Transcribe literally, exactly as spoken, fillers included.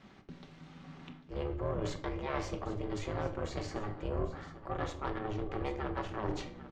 L'impuls, enllaç i continuació del procés selectiu correspon a l'Ajuntament del Masroig.